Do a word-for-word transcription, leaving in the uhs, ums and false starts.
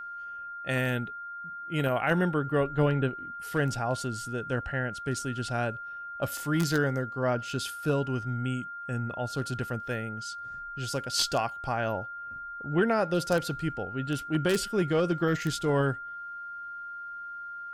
And, you know, I remember gro- going to friends' houses that their parents basically just had a freezer in their garage just filled with meat and all sorts of different things. Just like a stockpile. We're not those types of people. We just, we basically go to the grocery store,